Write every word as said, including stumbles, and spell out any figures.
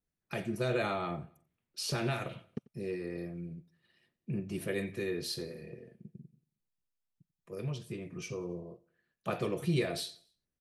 ayudar a sanar eh, diferentes, eh, podemos decir incluso patologías